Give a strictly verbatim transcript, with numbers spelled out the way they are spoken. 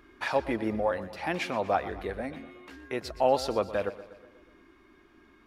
help you be more intentional about your giving, it's also a better